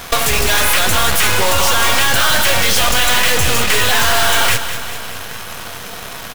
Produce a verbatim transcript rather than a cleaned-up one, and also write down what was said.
Fingers are naughty, go shine a naughty, the shovel and they do the love.